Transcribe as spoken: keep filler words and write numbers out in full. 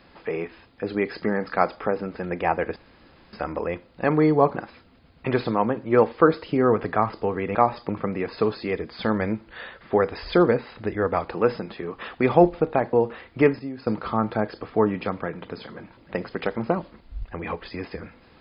faith as we experience God's presence in the gathered assembly, and we welcome us. In just a moment, you'll first hear with the gospel reading, gospel from the associated sermon for the service that you're about to listen to. We hope that that will gives you some context before you jump right into the sermon. Thanks for checking us out, and we hope to see you soon.